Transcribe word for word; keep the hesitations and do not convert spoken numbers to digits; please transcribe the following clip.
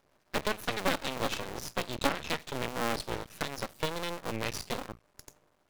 The good thing about English is that you don't have to memorize whether things are feminine or masculine.